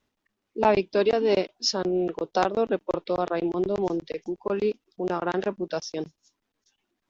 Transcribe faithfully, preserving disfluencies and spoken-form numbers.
La victoria de San Gotardo reportó a Raimondo Montecuccoli una gran reputación.